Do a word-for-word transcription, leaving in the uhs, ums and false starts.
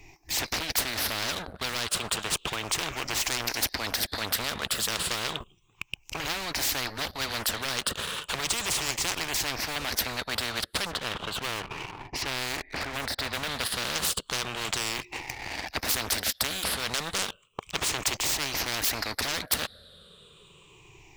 It's a P two file. We're writing to this pointer, what the string that this pointer is pointing at, which is our file. And I want to say what we want to write, and we do this in exactly the same formatting that we do with printf as well. So if we want to do the number first, then we'll do a percentage D for a number, a percentage C for our single character,